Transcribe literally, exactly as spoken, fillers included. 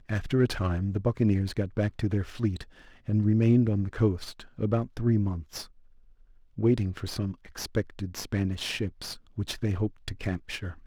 After a time, the buccaneers got back to their fleet and remained on the coast about three months, waiting for some expected Spanish ships which they hoped to capture.